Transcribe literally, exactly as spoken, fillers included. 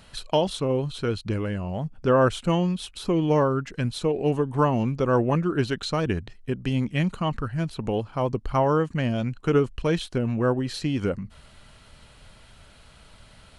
Also, says De Leon, there are stones so large and so overgrown that our wonder is excited, it being incomprehensible how the power of man could have placed them where we see them.